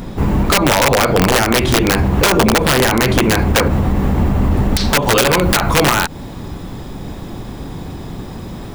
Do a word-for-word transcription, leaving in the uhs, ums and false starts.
ก็หมอก็บอกให้ผมพยายามไม่คิดนะเออผมก็พยายามไม่คิดนะแต่พอเผลอแล้วมันกลับเข้ามา